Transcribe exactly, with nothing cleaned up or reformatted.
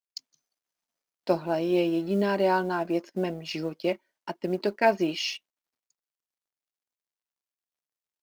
Tohle je jediná reálná věc v mém životě a ty mi to kazíš.